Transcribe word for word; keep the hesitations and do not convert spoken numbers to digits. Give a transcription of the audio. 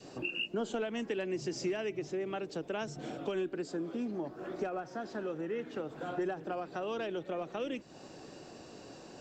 No solamente la necesidad de que se dé marcha atrás con el presentismo que avasalla los derechos de las trabajadoras y los trabajadores.